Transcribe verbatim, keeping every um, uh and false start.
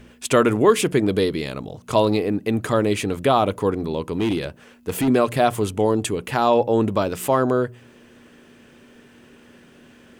started worshiping the baby animal, calling it an incarnation of God, according to local media. The female calf was born to a cow owned by the farmer.